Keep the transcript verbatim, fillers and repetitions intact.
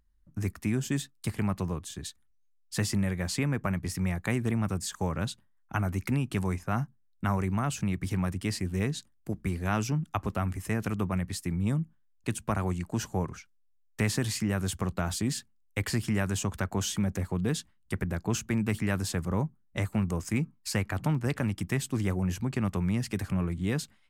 δικτύωσης και χρηματοδότησης. Σε συνεργασία με πανεπιστημιακά ιδρύματα της χώρας, αναδεικνύει και βοηθά να οριμάσουν οι επιχειρηματικές ιδέες που πηγάζουν από τα αμφιθέατρα των πανεπιστημίων και τους παραγωγικούς χώρους. τέσσερις χιλιάδες προτάσεις, έξι χιλιάδες οκτακόσιοι συμμετέχοντες και πεντακόσιες πενήντα χιλιάδες ευρώ έχουν δοθεί σε εκατόν δέκα νικητές του διαγωνισμού καινοτομίας και τεχνολογίας